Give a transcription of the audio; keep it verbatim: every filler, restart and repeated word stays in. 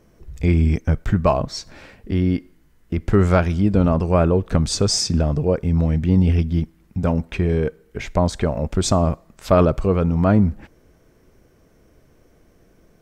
est euh, plus basse et, et peut varier d'un endroit à l'autre comme ça si l'endroit est moins bien irrigué. Donc, euh, je pense qu'on peut s'en faire la preuve à nous-mêmes.